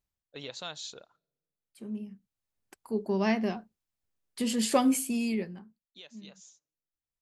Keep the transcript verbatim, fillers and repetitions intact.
也算是。救命啊！国国外的，就是双蜥蜴人呢、Yes, 嗯，yes。